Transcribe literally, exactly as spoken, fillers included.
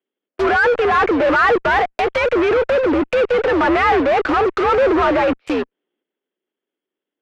पुरान किलाक देवाल पर एतेक विरूपित भित्ति चित्र बनायल देख हम क्रोधित भ जाइत छी।